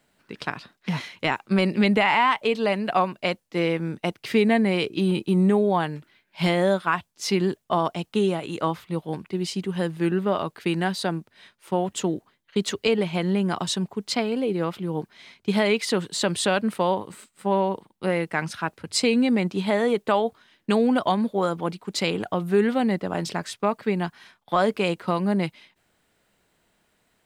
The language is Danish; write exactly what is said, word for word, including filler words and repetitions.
Det er klart. Ja. Ja, men, men der er et eller andet om, at, øh, at kvinderne i, i Norden havde ret til at agere i offentlig rum. Det vil sige, at du havde vølver og kvinder, som foretog rituelle handlinger, og som kunne tale i det offentlige rum. De havde ikke så, som sådan for, forgangsret på tinge, men de havde dog nogle områder, hvor de kunne tale, og vølverne, der var en slags spåkvinder, rådgav kongerne,